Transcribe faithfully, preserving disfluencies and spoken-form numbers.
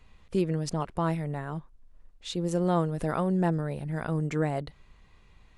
Stephen was not by her now. She was alone with her own memory and her own dread.